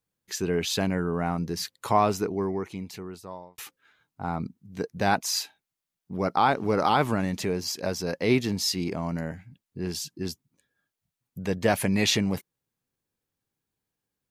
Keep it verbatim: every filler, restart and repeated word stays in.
that are centered around this cause that we're working to resolve. Um, th- that's what I what I've run into as as an agency owner is is the definition with